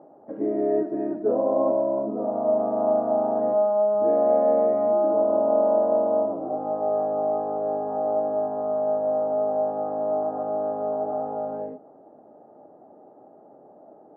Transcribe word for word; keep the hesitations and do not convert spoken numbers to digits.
Kisses don't lie, they lie.